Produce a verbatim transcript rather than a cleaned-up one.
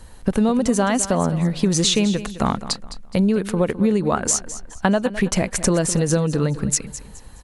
But the moment his eyes fell on her, he was ashamed of the thought, and knew it for what it really was, another pretext to lessen his own delinquency.